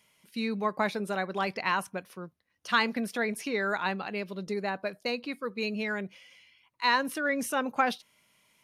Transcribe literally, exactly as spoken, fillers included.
few more questions that I would like to ask, but for time constraints here, I'm unable to do that. But thank you for being here and answering some questions